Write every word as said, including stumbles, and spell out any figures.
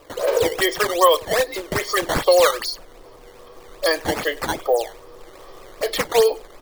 in different worlds and in different stores and different people. And people